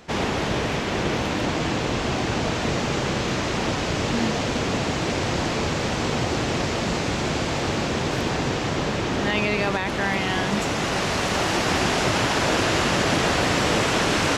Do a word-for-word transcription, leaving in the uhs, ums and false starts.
And I gotta go back around.